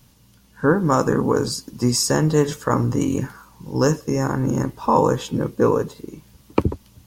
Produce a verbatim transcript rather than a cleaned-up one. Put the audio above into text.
Her mother was descended from the Lithuanian Polish nobility.